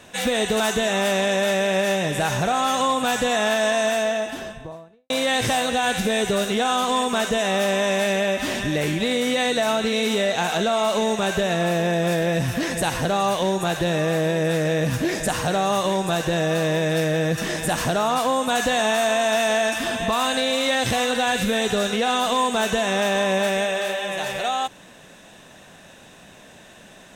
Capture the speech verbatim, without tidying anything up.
فد اومده زهرا اومده بانی خلقت به دنیا اومده لیلی لالی اعلا اومده زهرا اومده زهرا اومده زهرا اومده بانی خلقت به دنیا اومده